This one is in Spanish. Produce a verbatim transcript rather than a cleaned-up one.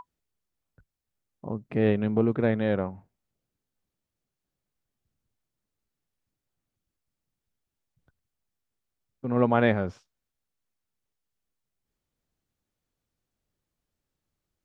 Ok, no involucra dinero. Tú no lo manejas.